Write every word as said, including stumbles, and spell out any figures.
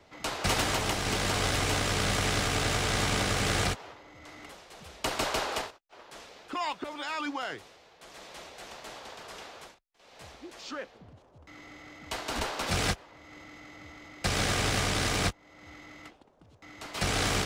Carl, cover the alleyway. You tripping.